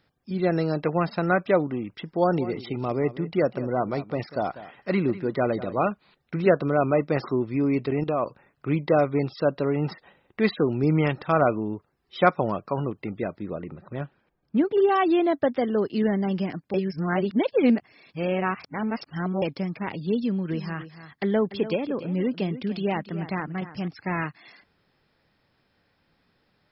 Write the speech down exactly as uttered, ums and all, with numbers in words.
အီရန်နိုင်ငံတဝှမ်းဆန္ဒပြမှုတွေဖြစ်ပွားနေတဲ့အချိန်မှာပဲဒုတိယသမ္မတ Mike Pence ကအဲဒီလိုပြောကြားလိုက်တာပါ။ဒုတိယသမ္မတ Mike Pence ကို ဗွီအိုအေ သတင်းထောက် Greta Van Susteren တွေ့ဆုံမေးမြန်းထားတာကိုရှားဖောင်ကကောက်နှုတ်တင်ပြပေးပါလိမ့်မယ်ခင်ဗျာ။နျူကလ িয়ার အရေးနဲ့ပတ်သက်လို့အီရန်နိုင်ငံအပေါ်ယူမာရီနဲ့ဒီမဲ့ဟဲရာနာမတ်ဟာမိုဒန်ကအရေးယူမှုတွေဟာအလုပ်ဖြစ်တယ်လို့အမေရိကန်ဒုတိယသမ္မတ Mike Pence က